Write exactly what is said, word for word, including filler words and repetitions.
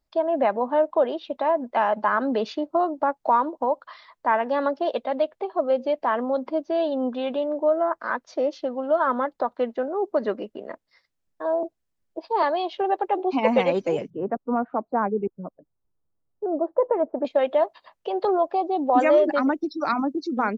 কে আমি ব্যবহার করি, সেটা দা- দাম বেশি হোক বা কম হোক, তার আগে আমাকে এটা দেখতে হবে যে তার মধ্যে যে ইনগ্রেডিয়েন্ট গুলো আছে সেগুলো আমার ত্বকের জন্য উপযোগী কিনা। আহ, হ্যাঁ, আমি আসলে ব্যাপারটা বুঝতে হ্যাঁ হ্যাঁ, পেরেছি। এটাই আর কি, এটা তোমার সবচেয়ে আগে দেখতে হবে। হুম, বুঝতে পেরেছি বিষয়টা। কিন্তু লোকে যে বলে যেমন যে, আমার কিছু আমার কিছু